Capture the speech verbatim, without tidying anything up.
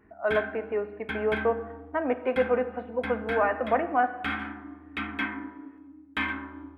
लगती थी उसकी पियो तो ना मिट्टी की थोड़ी खुशबू खुशबू आए तो बड़ी मस्त